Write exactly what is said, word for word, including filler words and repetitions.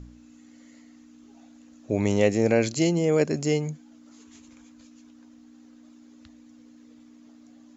у меня день рождения в этот день